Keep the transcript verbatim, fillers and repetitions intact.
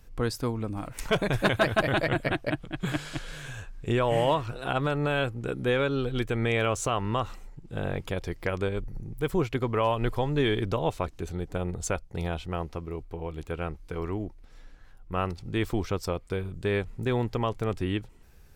på i stolen här. Ja, men det är väl lite mer av samma kan jag tycka. Det, det fortsätter gå bra. Nu kom det ju idag faktiskt en liten sättning här som jag antar beror på lite ränteoro. Men det är fortsatt så att det, det, det är ont om alternativ.